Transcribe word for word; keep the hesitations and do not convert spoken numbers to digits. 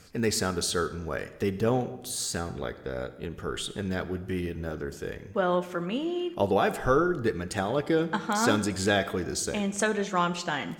and they sound a certain way. They don't sound like that in person, and that would be another thing. Well, for me... Although I've heard that Metallica uh-huh. sounds exactly the same. And so does Rammstein.